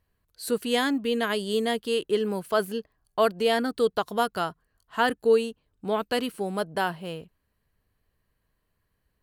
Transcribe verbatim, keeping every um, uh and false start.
سفیان بن عیینہ کے علم وفضل اور دیانت وتقویٰ کا ہر کوئی معترف ومداح ہے۔